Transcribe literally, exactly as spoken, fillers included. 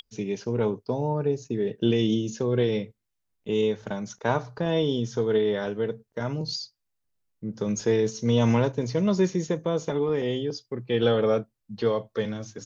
investigué sobre autores y ve- leí sobre eh, Franz Kafka y sobre Albert Camus. Entonces me llamó la atención. No sé si sepas algo de ellos, porque la verdad yo apenas